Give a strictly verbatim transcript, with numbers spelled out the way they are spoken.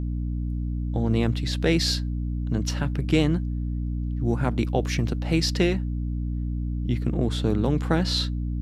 on the empty space, and then tap again. You will have the option to paste here. You can also long press